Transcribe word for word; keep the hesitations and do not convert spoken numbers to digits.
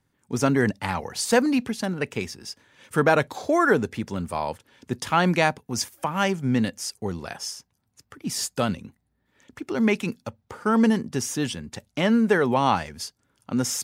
was under an hour, seventy percent of the cases. For about a quarter of the people involved, the time gap was five minutes or less. It's pretty stunning. People are making a permanent decision to end their lives on the